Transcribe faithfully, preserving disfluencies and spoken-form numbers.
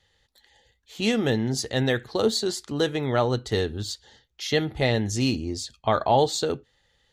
Humans and their closest living relatives, chimpanzees, are also